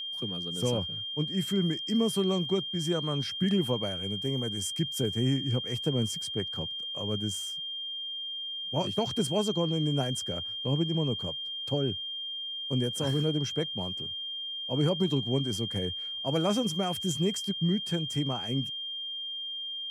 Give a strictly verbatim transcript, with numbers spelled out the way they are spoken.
auch immer so eine so. Sache. Und ich fühle mich immer so lang gut, bis ich an meinen Spiegel vorbeirenne. Und denke mir, das gibt's nicht. Hey, ich habe echt einmal ein Sixpack gehabt. Aber das war, doch, das war sogar noch in den neunziger. Da habe ich ihn immer noch gehabt. Toll. Und jetzt auch wieder dem Speckmantel. Aber ich habe mich dran gewohnt, ist okay. Aber lass uns mal auf das nächste Mythenthema eingehen.